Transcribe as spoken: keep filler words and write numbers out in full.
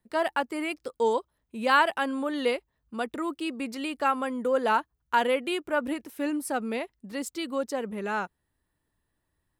एकर अतिरिक्त ओ 'यार अनमुल्ले', 'मटरू की बिजली का मंडोला' आ 'रेडी' प्रभृत फिल्मसबमे दृष्टिगोचर भेलाह।